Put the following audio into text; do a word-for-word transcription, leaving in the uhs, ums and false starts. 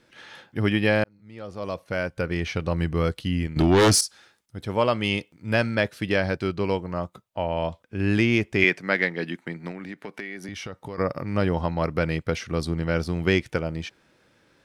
Hogy ugye mi az alapfeltevésed, amiből kiindulsz, hogyha valami nem megfigyelhető dolognak a létét megengedjük, mint null hipotézis, akkor nagyon hamar benépesül az univerzum, végtelen is